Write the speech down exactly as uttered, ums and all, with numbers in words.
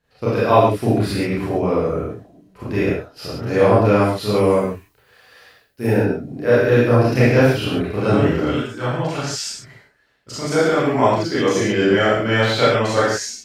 Så att det, all fokus ligger på, på det. Så att jag har inte haft så... Det, jag, jag har inte tänkt efter så mycket på den biten. Jag har någon slags... Jag ska inte säga att det är en romantisk bild av Ingrid, men jag, men jag känner någon slags